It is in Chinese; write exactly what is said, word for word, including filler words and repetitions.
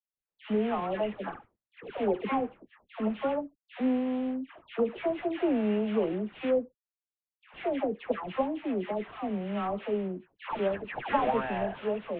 民谣的是吧？我不太怎么说呢，嗯，我天生对于有一些正在假装自己在唱民谣，所以和外不同的歌手